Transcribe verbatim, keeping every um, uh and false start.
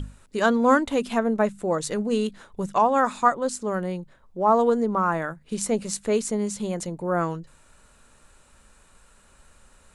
The unlearned take heaven by force, and we, with all our heartless learning, wallow in the mire. He sank his face in his hands and groaned.